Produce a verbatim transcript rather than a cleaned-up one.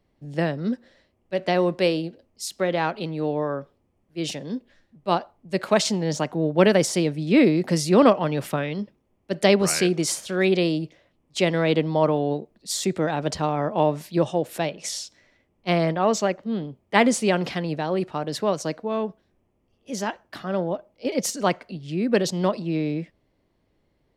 them, but they would be spread out in your vision. But the question is like, well, what do they see of you? Because you're not on your phone, but they will right. see this three D generated model, super avatar of your whole face. And I was like, hmm, that is the uncanny valley part as well. It's like, well, is that kind of what – it's like you, but it's not you.